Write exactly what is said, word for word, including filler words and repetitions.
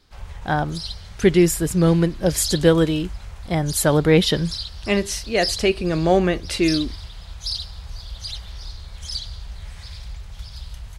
um, produce this moment of stability and celebration. And it's, yeah, it's taking a moment to